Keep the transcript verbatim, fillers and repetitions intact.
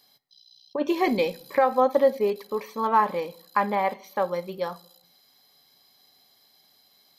Wedi hynny, profodd ryddid wrth lefaru, a nerth a weddïo.